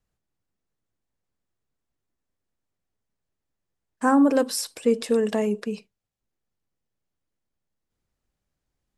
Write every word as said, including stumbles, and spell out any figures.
हाँ मतलब spiritual type ही।